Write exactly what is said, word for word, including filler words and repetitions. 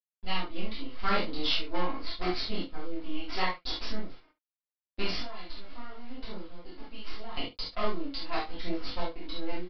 Now Beauty, frightened as she was, would speak only the exact truth. Besides, her father had told her that the beast liked only to have the truth spoken to him.